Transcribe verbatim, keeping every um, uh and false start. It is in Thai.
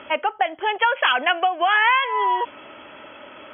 แต่ก็เป็นเพื่อนเจ้าสาว นัมเบอร์ วัน